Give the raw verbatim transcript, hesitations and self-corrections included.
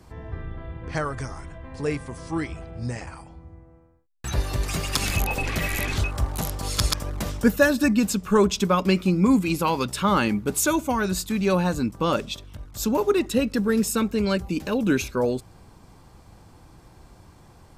Paragon, play for free now. Bethesda gets approached about making movies all the time, but so far the studio hasn't budged. So what would it take to bring something like The Elder Scrolls